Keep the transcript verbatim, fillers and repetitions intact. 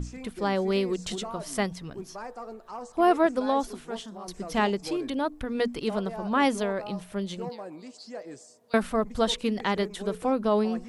to fly away with Chichikov's sentiments. However, the laws of Russian hospitality do not permit the Ivanov a miser infringing. Wherefore, Plushkin added to the foregoing